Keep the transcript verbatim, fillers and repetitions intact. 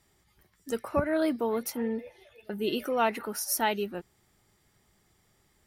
The Quarterly Bulletin of the Ecological Society of